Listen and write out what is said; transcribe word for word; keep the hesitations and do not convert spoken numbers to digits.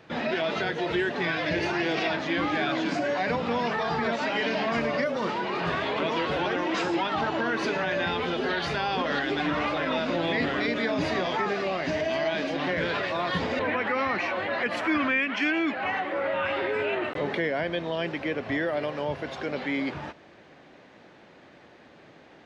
Yeah, Tackle Beer Can, the history of uh, geocaching. I don't know if I'll be able to get in line to get one. Well, they're, well, they're, they're one per person right now for the first hour, and then there's like left over. Maybe, maybe I'll see. I'll get in line. All right, okay. Good. Awesome. Oh my gosh, it's Fu Manchu. Okay, I'm in line to get a beer. I don't know if it's going to be